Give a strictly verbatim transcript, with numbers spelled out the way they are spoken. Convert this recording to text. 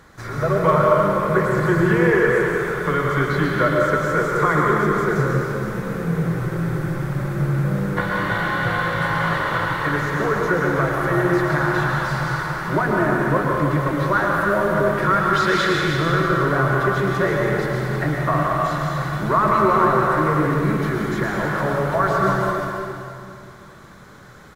But it's been years for them to achieve that success, tango success. In a sport driven by fans' passions, one man looked to give a platform for the conversations he heard around kitchen tables and pubs. Robbie Lyle created a YouTube channel called Arsenal